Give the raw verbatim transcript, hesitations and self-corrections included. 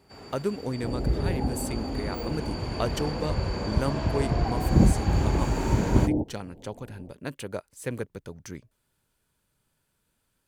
ꯑꯗꯨꯝ ꯑꯣꯏꯅꯃꯛ ꯍꯥꯏꯔꯤꯕꯁꯤꯡ ꯀꯌꯥ ꯑꯃꯗꯤ ꯑꯆꯧꯕ ꯂꯝꯀꯣꯏ ꯃꯐꯝꯁꯤꯡ ꯑꯃ ꯃꯇꯤꯛ ꯆꯥꯅ ꯆꯥꯎꯈꯠꯍꯟꯕ ꯅꯠꯇ꯭ꯔꯒ ꯁꯦꯝꯒꯠꯄ ꯇꯧꯗ꯭ꯔꯤ꯫